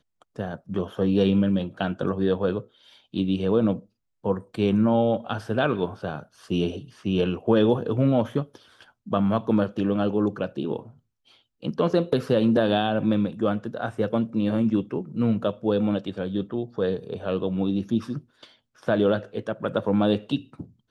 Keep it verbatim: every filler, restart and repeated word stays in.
O sea, yo soy gamer, me encantan los videojuegos y dije, bueno, ¿por qué no hacer algo? O sea, si, si el juego es un ocio, vamos a convertirlo en algo lucrativo. Entonces empecé a indagar, me- me- yo antes hacía contenidos en YouTube, nunca pude monetizar YouTube, fue, es algo muy difícil. Salió la- esta plataforma de Kick